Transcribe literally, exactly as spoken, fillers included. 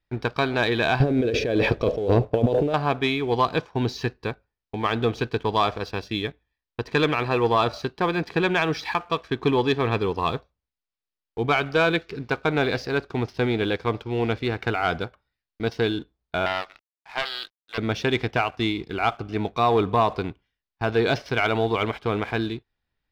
انتقلنا إلى أهم الأشياء اللي حققوها، ربطناها بوظائفهم الستة. هم عندهم ستة وظائف أساسية، فتكلمنا عن هالوظائف الستة، بعدين تكلمنا عن وش تحقق في كل وظيفة من هذه الوظائف. وبعد ذلك انتقلنا لأسئلتكم الثمينة اللي أكرمتمونا فيها كالعادة، مثل هل لما شركة تعطي العقد لمقاول باطن هذا يؤثر على موضوع المحتوى المحلي؟